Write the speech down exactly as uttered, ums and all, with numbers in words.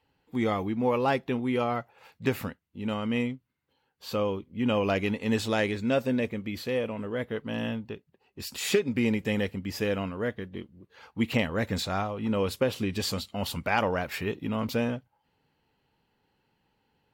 we are. We more alike than we are different. You know what I mean? So, you know, like, and, and it's like, it's nothing that can be said on the record, man. That it shouldn't be anything that can be said on the record that we can't reconcile, you know, especially just on, on some battle rap shit. You know what I'm saying?